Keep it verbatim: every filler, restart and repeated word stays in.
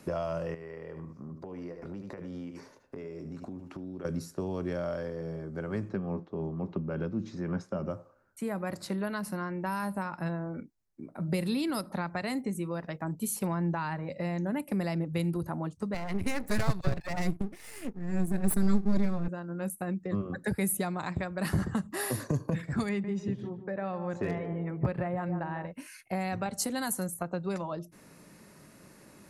eh, poi è ricca di, eh, di cultura, di storia, è veramente molto, molto bella. Tu ci sei mai stata? Sì, a Barcellona sono andata, eh, a Berlino, tra parentesi, vorrei tantissimo andare. Eh, non è che me l'hai venduta molto bene, però vorrei. Eh, so- sono curiosa, nonostante il Mm. fatto che sia macabra, come dici tu, però Sì. vorrei, vorrei andare. Eh, a Barcellona sono stata due volte.